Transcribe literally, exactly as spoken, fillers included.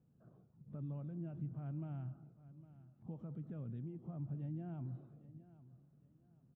ตลอดระยะที่ผ่านมาพวกข้าพเจ้าได้มีความพยายาม